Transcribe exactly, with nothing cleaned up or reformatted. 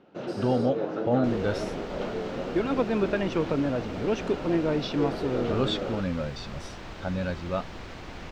どうもポンです。世の中全部種にしよう種ラジ、よろしくお願いします。よろしくお願いします。種ラジは